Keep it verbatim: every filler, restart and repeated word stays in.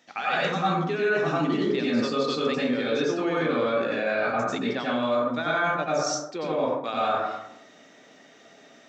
Handgripligen så, så tänker jag, det står ju då eh, att det kan vara värt att skapa